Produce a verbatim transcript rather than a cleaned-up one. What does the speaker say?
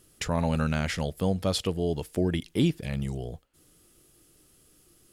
Toronto International Film Festival, the forty-eighth annual